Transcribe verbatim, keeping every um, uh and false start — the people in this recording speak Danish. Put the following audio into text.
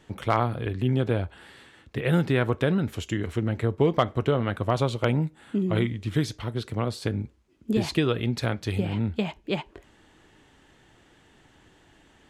nogle klare øh, linjer der. Det andet, det er, hvordan man forstyrrer, for man kan jo både banke på døren, men man kan faktisk også ringe, mm. og i de fleste praksis kan man også sende yeah. beskeder internt til hinanden. Ja, yeah, ja, yeah, ja. Yeah.